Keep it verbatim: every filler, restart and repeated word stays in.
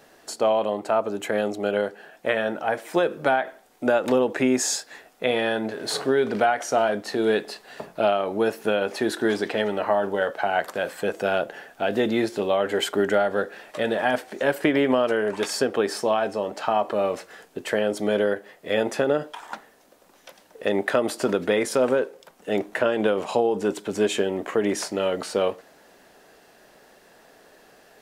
installed on top of the transmitter, and I flipped back that little piece and screwed the backside to it uh, with the two screws that came in the hardware pack that fit that. I did use the larger screwdriver, and the F P V monitor just simply slides on top of the transmitter antenna and comes to the base of it and kind of holds its position pretty snug. So